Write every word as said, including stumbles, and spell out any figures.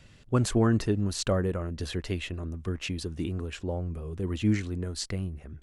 Once Warrenton was started on a dissertation on the virtues of the English longbow, there was usually no staying him.